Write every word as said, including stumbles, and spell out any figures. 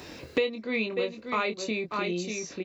Bin green with I two, please.